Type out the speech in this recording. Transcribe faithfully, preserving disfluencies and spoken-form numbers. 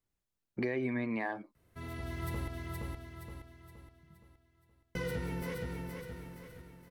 جاي مني يا عم.